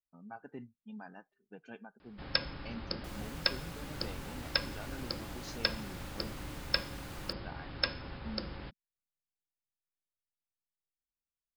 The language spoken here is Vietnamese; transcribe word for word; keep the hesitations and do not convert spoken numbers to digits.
ờ, marketing nhưng mà là về trade marketing. Em chỉ muốn hướng tới nó về cái mảng gì đó nó liên quan tới sale nhiều hơn hiện tại. Ừm.